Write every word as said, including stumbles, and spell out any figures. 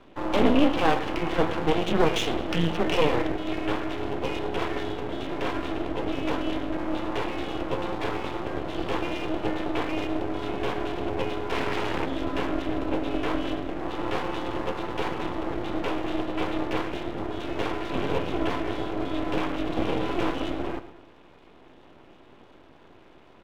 Enemy attacks can come from any direction. Be prepared.